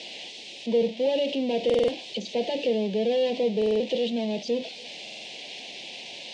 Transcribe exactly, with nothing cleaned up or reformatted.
Gorpuarekin batera, ezpatak edo gerrarako beste tresna batzuk